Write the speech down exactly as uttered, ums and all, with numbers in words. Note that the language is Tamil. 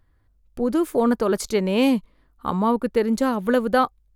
புது போன தொலைச்சுட்டேனே, அம்மாவுக்கு தெரிஞ்சா அவ்வளவு தான்.